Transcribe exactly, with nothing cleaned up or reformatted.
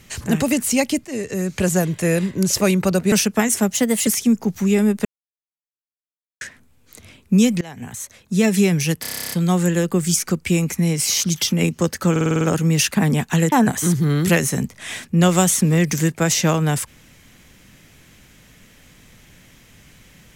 Tak. No powiedz, jakie ty y, prezenty swoim podobie? Proszę Państwa, przede wszystkim kupujemy nie dla nas. Ja wiem, że to nowe legowisko piękne jest śliczne i pod kolor mieszkania, ale dla nas mhm. prezent. Nowa smycz wypasiona w